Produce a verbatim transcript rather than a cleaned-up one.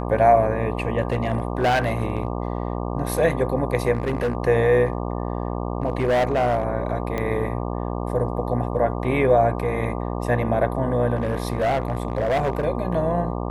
esperaba. De hecho, ya teníamos planes y no sé, yo como que siempre intenté motivarla a, a que fuera un poco más proactiva, a que se animara con lo de la universidad, con su trabajo. Creo que no,